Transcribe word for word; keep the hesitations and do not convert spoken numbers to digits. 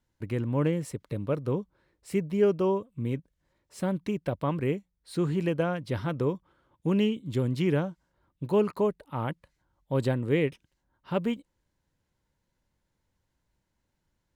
ᱵᱟᱨᱜᱮᱞ ᱢᱚᱲᱮ ᱥᱮᱯᱴᱮᱢᱵᱚᱨ ᱫᱚ ᱥᱤᱫᱫᱤᱭᱚ ᱫᱚ ᱢᱤᱫ ᱥᱟᱹᱱᱛᱤ ᱛᱟᱯᱟᱢ ᱨᱮ ᱥᱩᱦᱤ ᱞᱮᱫᱟ ᱡᱟᱦᱟᱸ ᱫᱚ ᱩᱱᱤ ᱡᱚᱸᱡᱤᱨᱟ, ᱜᱚᱞᱠᱚᱴ ᱟᱴ ᱚᱸᱡᱟᱱᱣᱮᱞ ᱦᱟᱹᱵᱤᱡ